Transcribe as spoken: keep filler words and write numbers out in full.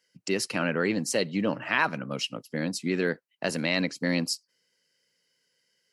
discounted or even said you don't have an emotional experience. You either, as a man, experience